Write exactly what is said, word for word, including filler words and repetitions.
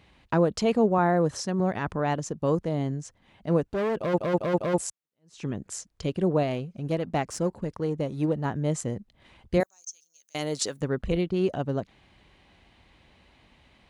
I would take a wire with similar apparatus at both ends and would throw it over, over, over instruments, take it away, and get it back so quickly that you would not miss it, thereby taking advantage of the rapidity of electricity.